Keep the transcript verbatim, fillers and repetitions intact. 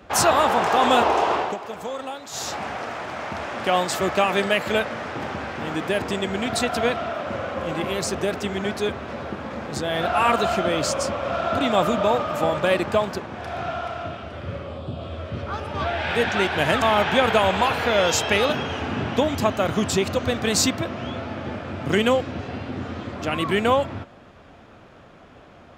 Van Damme kopt hem voorlangs. Kans voor K V Mechelen. In de dertiende minuut zitten we. In de eerste dertien minuten zijn aardig geweest. Prima voetbal van beide kanten. Dit leek me hen. Maar Björndal mag uh, spelen. Dont had daar goed zicht op in principe. Bruno. Gianni Bruno.